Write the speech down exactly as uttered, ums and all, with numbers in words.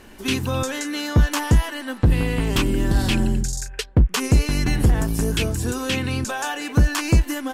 Before anyone had an opinion, didn't have to go to anybody.